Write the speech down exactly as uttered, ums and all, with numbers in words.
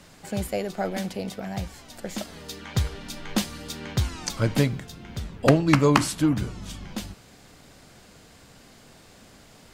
I can say the program changed my life, for sure. I think only those students